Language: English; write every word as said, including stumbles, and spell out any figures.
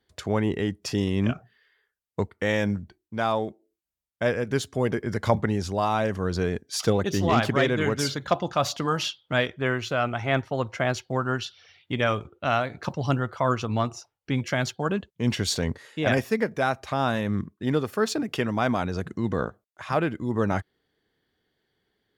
twenty eighteen. Yeah. Okay. And now at, at this point, the company is live, or is it still like it's being live, incubated? Right? There, there's a couple customers, right? There's um, a handful of transporters, you know, uh, a couple hundred cars a month being transported. Interesting. Yeah. And I think at that time, you know, the first thing that came to my mind is like Uber. How did Uber not